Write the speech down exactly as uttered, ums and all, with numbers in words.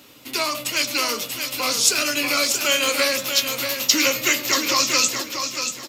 The prisoners, the Saturday night's main event to the victor goes the